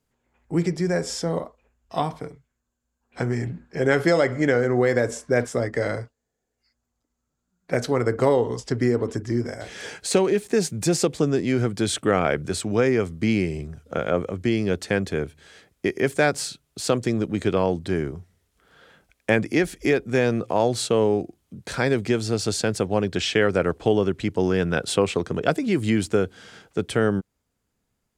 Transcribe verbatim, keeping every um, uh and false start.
We could do that so often. I mean, and I feel like, you know, in a way that's that's like a that's one of the goals, to be able to do that. So if this discipline that you have described, this way of being, uh, of, of being attentive, if that's something that we could all do, and if it then also kind of gives us a sense of wanting to share that or pull other people in, that social commitment. I think you've used the the term